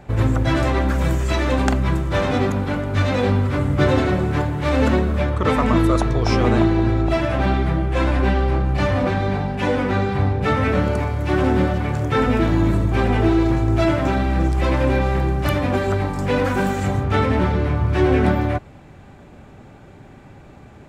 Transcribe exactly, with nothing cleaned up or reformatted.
Could have had my first Porsche show there.